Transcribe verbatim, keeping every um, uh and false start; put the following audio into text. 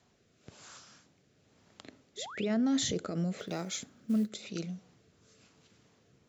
шпионаж и камуфляж мультфильм